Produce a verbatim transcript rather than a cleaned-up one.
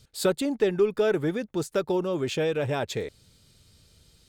સચિન તેંડુલકર વિવિધ પુસ્તકોનો વિષય રહ્યા છે.